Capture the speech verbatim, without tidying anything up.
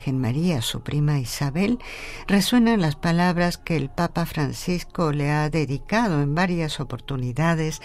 Virgen María, su prima Isabel, resuenan las palabras que el Papa Francisco le ha dedicado en varias oportunidades